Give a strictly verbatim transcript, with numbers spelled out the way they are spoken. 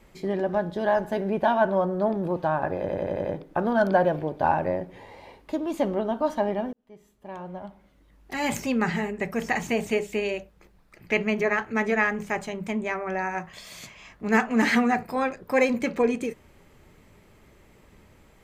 della maggioranza invitavano a non votare, a non andare a votare, che mi sembra una cosa veramente strana. Eh sì, ma questa, se, se, se per maggiora- maggioranza, cioè intendiamo la, una, una, una cor- corrente politica